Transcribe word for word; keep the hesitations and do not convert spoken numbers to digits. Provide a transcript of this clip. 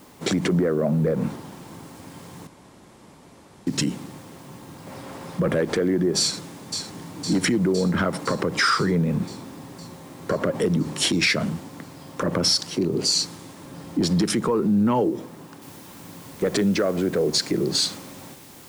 It would be around them. But I tell you this, if you don't have proper training, proper education, proper skills, it's difficult now getting jobs without skills.